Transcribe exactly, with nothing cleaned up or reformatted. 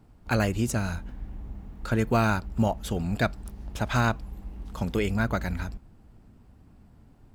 อะไรที่จะเขาเรียกว่าเหมาะสมกับสภาพของตัวเองมากกว่ากันครับ